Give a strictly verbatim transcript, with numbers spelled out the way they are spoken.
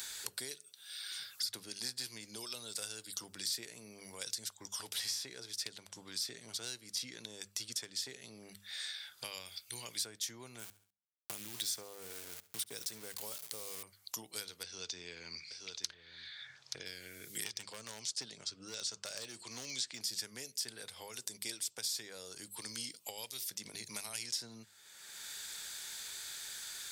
jo gæld. Så du ved, lidt ligesom i nullerne, der havde vi globaliseringen, hvor alting skulle globaliseres. Vi talte om globalisering, og så havde vi i tierne digitaliseringen, og nu har vi så i tyverne, og nu er det så, øh, nu skal alting være grønt, og glo- eller hvad hedder det, øh, hvad hedder det øh, den grønne omstilling og så videre. Altså, der er et økonomisk incitament til at holde den gældsbaserede økonomi oppe, fordi man, man har hele tiden